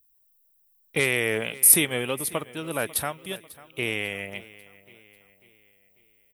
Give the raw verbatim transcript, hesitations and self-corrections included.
Eh, sí, me vi los dos partidos de la Champions. eh,